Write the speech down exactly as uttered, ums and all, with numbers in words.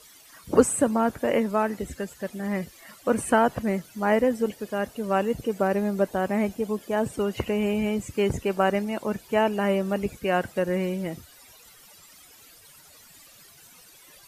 उस समात का अहवाल डिस्कस करना है और साथ में माहिरा जुल्फ़िकार के वालिद के बारे में बताना है कि वो क्या सोच रहे हैं इस केस के बारे में और क्या लाएअमल इख्तियार कर रहे हैं।